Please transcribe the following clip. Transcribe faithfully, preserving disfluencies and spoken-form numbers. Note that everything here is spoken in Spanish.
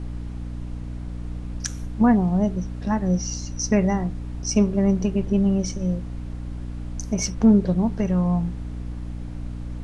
Bueno, a ver, es- claro, es, es verdad. Simplemente que tienen ese, ese punto, ¿no? Pero